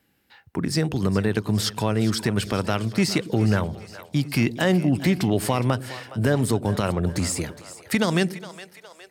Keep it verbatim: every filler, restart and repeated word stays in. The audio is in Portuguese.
Por exemplo, na maneira como se escolhem os temas para dar notícia ou não, e que ângulo, título ou forma damos ao contar uma notícia. Finalmente,